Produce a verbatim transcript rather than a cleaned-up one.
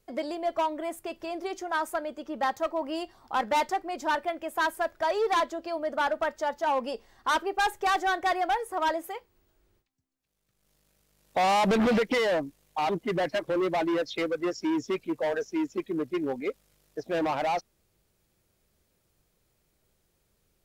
दिल्ली में कांग्रेस के केंद्रीय चुनाव समिति की बैठक होगी और बैठक में झारखंड के साथ साथ कई राज्यों के उम्मीदवारों पर चर्चा होगी। आपके पास क्या जानकारी अमर इस हवाले से? आ, बिल्कुल, देखिए आम की बैठक होने वाली है छह बजे। सीईसी की कांग्रेस सीईसी की मीटिंग होगी। इसमें महाराष्ट्र